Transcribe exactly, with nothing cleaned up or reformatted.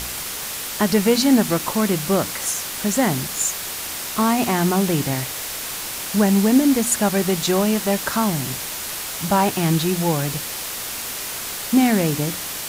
A division of Recorded Books presents I Am a Leader. When Women Discover the Joy of Their Calling by Angie Ward. Narrated